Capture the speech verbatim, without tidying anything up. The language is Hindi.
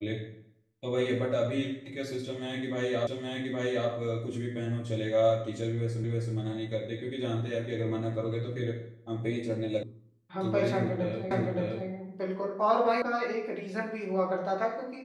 ले- तो वही है। बट अभी के सिस्टम में है कि भाई आप में है कि भाई आप कुछ भी पहनो चलेगा, टीचर भी वैसे भी वैसे मना नहीं करते, क्योंकि जानते हैं कि अगर मना करोगे तो फिर हम पे ही चढ़ने लगे। हम तो पे वही चढ़ने होता है लगते हैं, होता है। बिल्कुल। और भाई का एक रीज़न भी हुआ करता था, क्योंकि